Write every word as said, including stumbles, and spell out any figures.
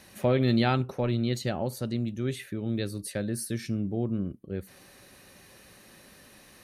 folgenden Jahren koordinierte er außerdem die Durchführung der sozialistischen Bodenreform.